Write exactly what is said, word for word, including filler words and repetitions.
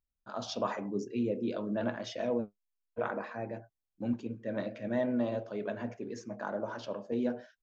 اشرح الجزئيه دي، او ان انا اشاور على حاجه. ممكن تم- كمان آه، طيب انا هكتب اسمك على لوحه شرفيه،